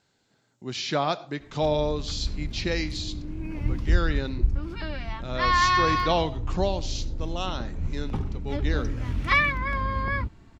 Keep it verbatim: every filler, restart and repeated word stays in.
was shot because he chased a Bulgarian uh, stray dog across the line into Bulgaria.